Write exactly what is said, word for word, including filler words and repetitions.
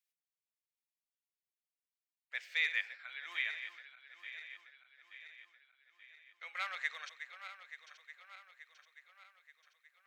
per fede, alleluia. È un brano che conosco, che conosco, che conosco, che conosco, che conosco, che conosco, che conosco, che conosco.